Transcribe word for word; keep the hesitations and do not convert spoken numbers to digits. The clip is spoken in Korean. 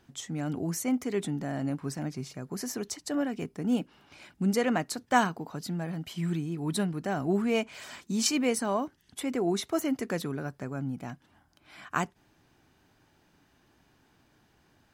주면 오 센트를 준다는 보상을 제시하고 스스로 채점을 하게 했더니 문제를 맞췄다 하고 거짓말을 한 비율이 오전보다 오후에 이십에서 최대 오십 퍼센트까지 올라갔다고 합니다. 아